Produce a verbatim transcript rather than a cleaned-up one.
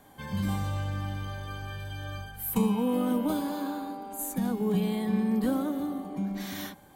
For what's a window